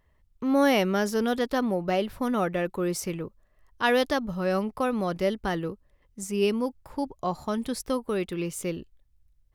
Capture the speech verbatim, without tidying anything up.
মই এমাজনত এটা মোবাইল ফোন অৰ্ডাৰ কৰিছিলো আৰু এটা ভয়ংকৰ মডেল পালো যিয়ে মোক খুব অসন্তুষ্ট কৰি তুলিছিল।